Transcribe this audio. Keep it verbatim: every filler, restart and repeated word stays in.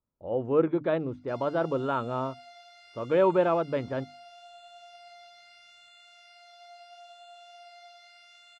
हो वर्ग काय नुस्त्या बाजार भरला हांगा. सगळे उबे रावात बेंचांचेर.